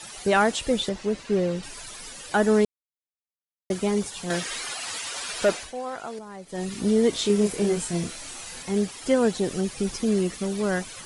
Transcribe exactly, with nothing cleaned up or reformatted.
The archbishop withdrew, uttering against her. But poor Eliza knew that she was innocent, and diligently continued her work.